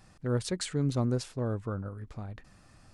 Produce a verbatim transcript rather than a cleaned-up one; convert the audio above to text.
There are six rooms on this floor, Werner replied.